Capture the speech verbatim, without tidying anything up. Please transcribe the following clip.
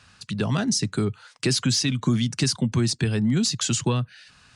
Spider-Man, c'est que qu'est-ce que c'est le Covid ? Qu'est-ce qu'on peut espérer de mieux ? C'est que ce soit